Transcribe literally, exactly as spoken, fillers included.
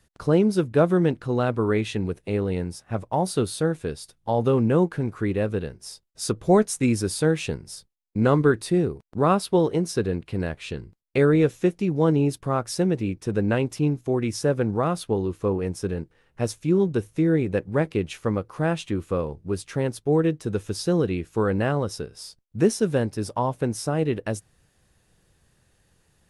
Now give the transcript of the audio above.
Claims of government collaboration with aliens have also surfaced, although no concrete evidence supports these assertions. Number two. Roswell Incident Connection. Area fifty-one E's proximity to the nineteen forty-seven Roswell U F O incident has fueled the theory that wreckage from a crashed U F O was transported to the facility for analysis. This event is often cited as